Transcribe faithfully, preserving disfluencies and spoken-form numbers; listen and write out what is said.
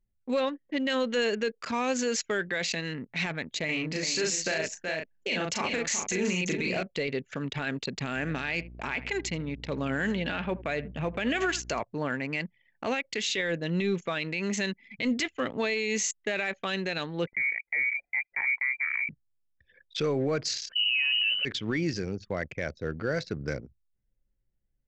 Well, no, the, the causes for aggression haven't changed. It's just that, that you know, topics do need to be updated from time to time. I, I continue to learn. You know, I hope I hope I never stop learning. And I like to share the new findings and in different ways that I find that I'm looking at. So what's six reasons why cats are aggressive then?